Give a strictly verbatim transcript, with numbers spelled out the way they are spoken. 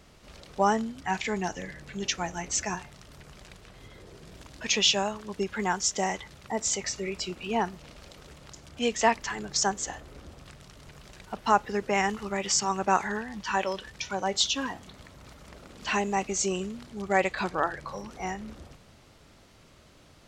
one after another from the twilight sky. Patricia will be pronounced dead at six thirty-two p.m., the exact time of sunset. A popular band will write a song about her entitled Twilight's Child. Time magazine will write a cover article, and